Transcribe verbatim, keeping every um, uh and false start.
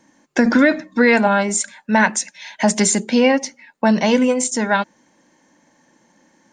The group realize Matt has disappeared when aliens surround